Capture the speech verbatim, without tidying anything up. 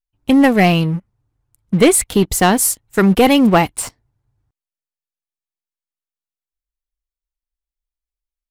in the rain. This keeps us from getting wet.